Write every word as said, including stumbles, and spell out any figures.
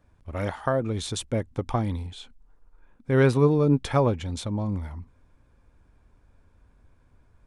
but I hardly suspect the Pineys. There is little intelligence among them.